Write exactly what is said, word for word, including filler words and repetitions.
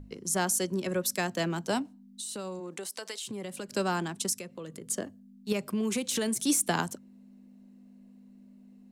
zásadní evropská témata jsou dostatečně reflektována v české politice? Jak může členský stát